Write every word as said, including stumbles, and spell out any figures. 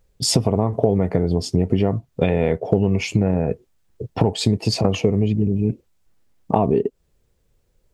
Sıfırdan kol mekanizmasını yapacağım. Ee, kolun üstüne proximity sensörümüz gelecek. Abi